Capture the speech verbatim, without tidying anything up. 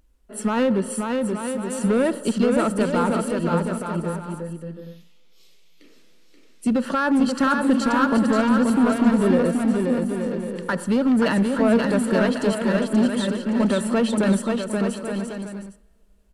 zwei bis zwölf. Ich lese aus der Basisbibel. Sie befragen mich Tag für Tag und wollen wissen, was mein Wille ist. Als wären sie ein Volk, das Gerechtigkeit und das Recht seines Rechts